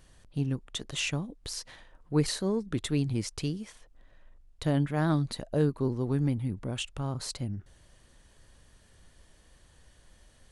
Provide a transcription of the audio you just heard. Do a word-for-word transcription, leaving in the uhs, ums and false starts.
He looked at the shops, whistled between his teeth, turned round to ogle the women who brushed past him.